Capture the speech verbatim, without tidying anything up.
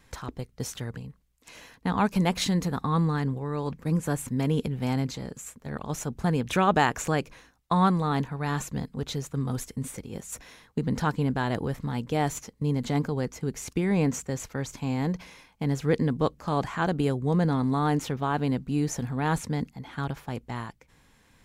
topic disturbing. Now, our connection to the online world brings us many advantages. There are also plenty of drawbacks, like online harassment, which is the most insidious. We've been talking about it with my guest, Nina Jankowicz, who experienced this firsthand and has written a book called How to Be a Woman Online, Surviving Abuse and Harassment, and How to Fight Back.